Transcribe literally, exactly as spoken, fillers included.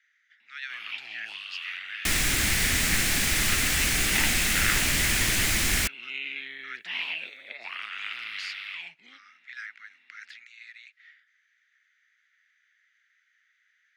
Nagyon jól tudják világbajnok Patrick Neri.